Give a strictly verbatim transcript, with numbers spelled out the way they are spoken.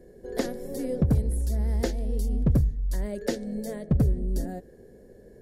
I feel inside I cannot deny.